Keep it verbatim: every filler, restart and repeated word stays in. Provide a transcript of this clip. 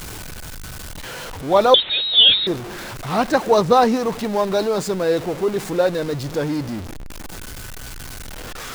Walau hata kwa dhahiri ukimwangalia unasema yeye kwa kweli fulani anajitahidi.